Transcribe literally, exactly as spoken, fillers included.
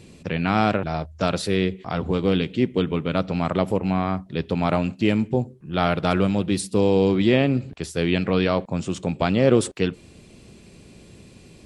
entrenar, adaptarse al juego del equipo, el volver a tomar la forma le tomará un tiempo. La verdad lo hemos visto bien, que esté bien rodeado con sus compañeros, que él